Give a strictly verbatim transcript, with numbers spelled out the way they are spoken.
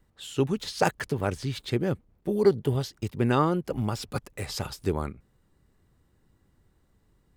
صبحٕچ سخٕت ورزش چھ مےٚ پورٕ دۄہس اطمینان تہٕ مثبت احساس دوان۔